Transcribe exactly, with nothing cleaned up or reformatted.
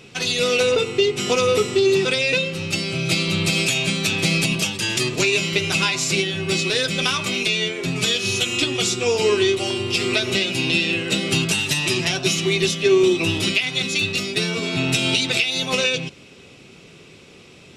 Way up in the high Sierras lived a mountaineer. Listen to my story, won't you lend an ear? He had the sweetest yodel the canyon seemed to fill. He became a legend.